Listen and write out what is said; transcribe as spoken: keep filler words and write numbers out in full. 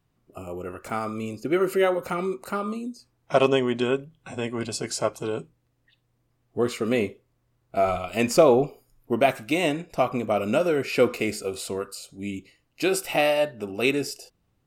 uh, whatever calm means. Did we ever figure out what calm calm means? I don't think we did. I think we just accepted it. Works for me. Uh, and so we're back again talking about another showcase of sorts. We just had the latest